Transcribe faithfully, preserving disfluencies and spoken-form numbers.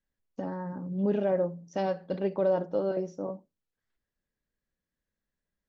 O sea, muy raro. O sea, recordar todo eso.